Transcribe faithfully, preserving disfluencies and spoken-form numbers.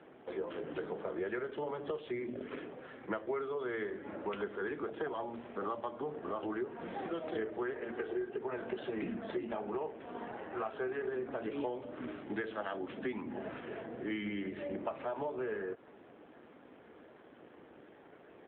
de cofradía. Yo en estos momentos sí me acuerdo de, pues, de Federico Esteban, ¿verdad, Paco? ¿Verdad, Julio? Que fue el presidente con el que se, se inauguró la sede del Callejón de San Agustín y, y pasamos de